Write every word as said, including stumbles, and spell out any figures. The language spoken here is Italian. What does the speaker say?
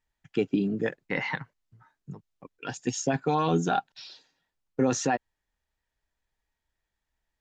marketing, che è non proprio la stessa cosa, però sai,